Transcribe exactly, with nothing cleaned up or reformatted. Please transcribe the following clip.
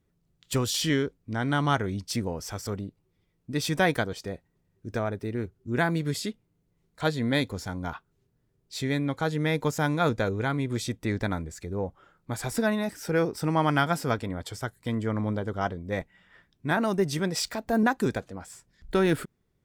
助手ななまるいちごうサソリで主題歌として歌われている恨み節、梶芽衣子さんが主演の梶芽衣子さんが歌う恨み節っていう歌なんですけど、まあさすがにねそれをそのまま流すわけには著作権上の問題とかあるんで、なので自分で仕方なく歌ってますという